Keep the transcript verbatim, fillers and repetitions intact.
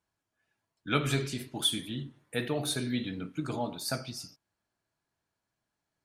L'objectif poursuivi est donc celui d'une plus grande simplicité.